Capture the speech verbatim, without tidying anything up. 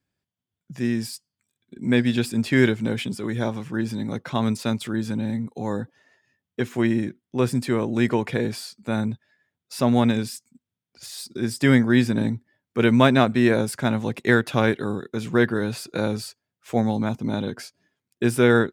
these maybe just intuitive notions that we have of reasoning, like common sense reasoning, or if we listen to a legal case, then someone is is doing reasoning, but it might not be as kind of like airtight or as rigorous as formal mathematics. Is there